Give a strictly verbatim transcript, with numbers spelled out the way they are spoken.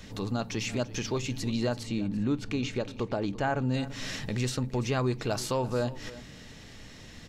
To znaczy świat przyszłości cywilizacji ludzkiej, świat totalitarny, gdzie są podziały klasowe.